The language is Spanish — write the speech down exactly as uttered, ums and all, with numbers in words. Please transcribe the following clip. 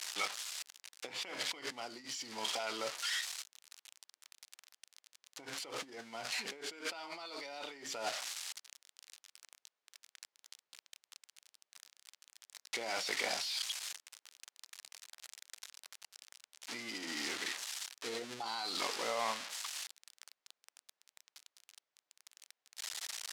Muy malísimo, Carlos. Eso es bien mal. Ese es tan malo que da risa. ¿Qué hace? ¿Qué hace? Y qué malo, weón.